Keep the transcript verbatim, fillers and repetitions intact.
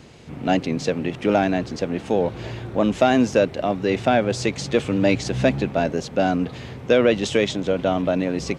nineteen seventy, July nineteen seventy-four, one finds that of the five or six different makes affected by this ban, their registrations are down by nearly sixty.